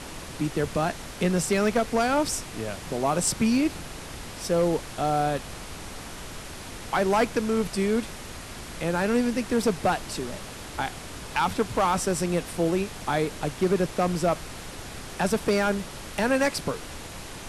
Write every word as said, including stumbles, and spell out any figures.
beat their butt in the Stanley Cup playoffs. Yeah. With a lot of speed. So, uh, I like the move, dude. And I don't even think there's a but to it. I, after processing it fully, I, I give it a thumbs up as a fan and an expert.